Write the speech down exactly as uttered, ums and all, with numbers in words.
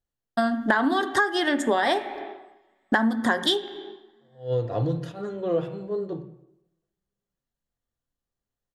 나무 타기를 좋아해? 나무 타기? 어, 나무 타는 걸 한 번도